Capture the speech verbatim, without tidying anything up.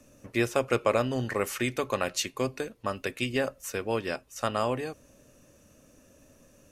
Empieza preparando un refrito con achicote, mantequilla, cebolla, zanahoria.